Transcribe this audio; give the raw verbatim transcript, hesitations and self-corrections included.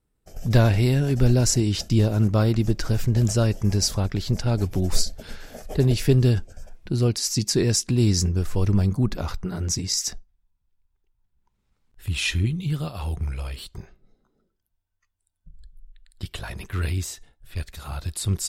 Daher überlasse ich dir anbei die betreffenden Seiten des fraglichen Tagebuchs, denn ich finde, du solltest sie zuerst lesen, bevor du mein Gutachten ansiehst. Wie schön ihre Augen leuchten. Die kleine Grace fährt gerade zum